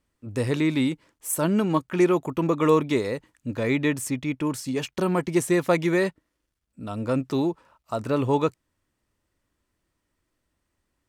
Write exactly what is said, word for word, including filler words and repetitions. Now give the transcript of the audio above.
ದೆಹಲಿಲಿ ಸಣ್ಣ್ ಮಕ್ಳಿರೋ ಕುಟುಂಬಗಳೋರ್ಗೆ guided city tours ಎಷ್ಟ್ರಮಟ್ಗೆ safe ಆಗಿವೆ? ನಂಗಂತೂ ಅದ್ರಲ್ಲ್ ಹೋಗಕ್